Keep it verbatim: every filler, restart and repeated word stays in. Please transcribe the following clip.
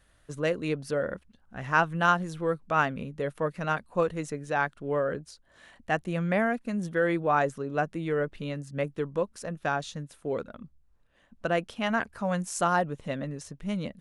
has lately observed, I have not his work by me, therefore cannot quote his exact words, that the Americans very wisely let the Europeans make their books and fashions for them. But I cannot coincide with him in this opinion.